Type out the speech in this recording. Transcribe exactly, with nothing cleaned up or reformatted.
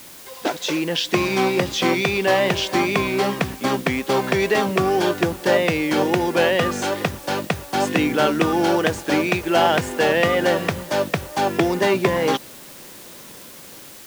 Dar cine știe, cine știe, iubito, cât de mult eu te iubesc. Strig la lună, strig la stele, unde ești?